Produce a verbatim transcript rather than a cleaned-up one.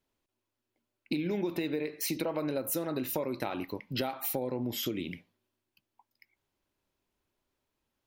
Il Lungotevere si trova nella zona del Foro Italico, già Foro Mussolini.